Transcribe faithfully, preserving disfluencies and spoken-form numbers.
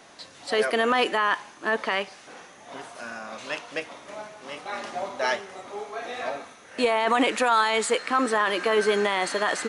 So he's yep. going to make that. Okay. Uh, make, make, make dye. Oh. Yeah, when it dries, it comes out and it goes in there. So that's